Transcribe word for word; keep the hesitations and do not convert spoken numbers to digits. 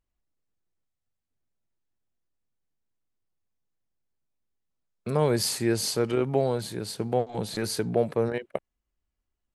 Não, isso ia ser bom, isso ia ser bom, isso ia ser bom para mim.